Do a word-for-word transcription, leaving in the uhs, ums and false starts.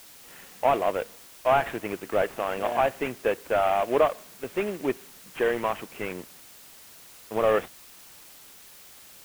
I love it. I actually think it's a great signing. Yeah. I think that uh, what I, the thing with Jerry Marshall King, and what I